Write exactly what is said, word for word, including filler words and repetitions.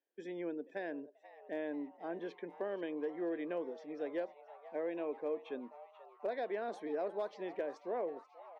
using you in the pen, and I'm just confirming that you already know this. And he's like, yep, I already know, Coach. And but I got to be honest with you, I was watching these guys throw,